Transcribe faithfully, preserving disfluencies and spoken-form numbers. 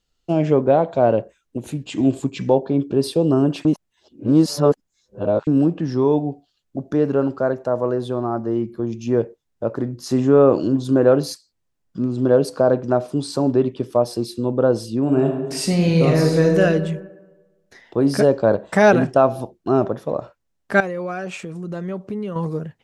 a jogar, cara, um fute- um futebol que é impressionante. Nisso, era muito jogo. O Pedro era um cara que estava lesionado aí, que hoje em dia eu acredito que seja um dos melhores, um dos melhores caras que na função dele que faça isso no Brasil, né? Sim, Então, é ass- verdade. pois Ca- é, cara. Ele Cara, tava. Ah, pode falar. cara, eu acho, vou mudar minha opinião agora.